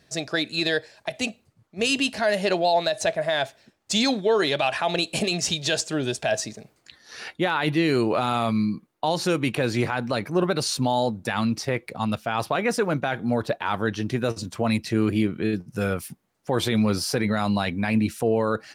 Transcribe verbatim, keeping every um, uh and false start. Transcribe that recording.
isn't great either. I think maybe kind of hit a wall in that second half. Do you worry about how many innings he just threw this past season? Yeah, I do. Um, also because he had like a little bit of small downtick on the fastball. I guess it went back more to average in two thousand twenty-two. He the four seam was sitting around like ninety-four.